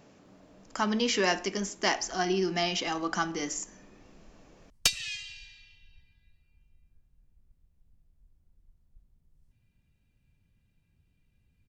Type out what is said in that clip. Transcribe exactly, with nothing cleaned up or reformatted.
Companies should have taken steps early to manage and overcome this.